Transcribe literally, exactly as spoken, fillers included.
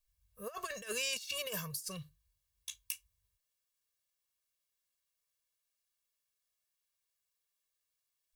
Rabin ɗari shi ne hamsin.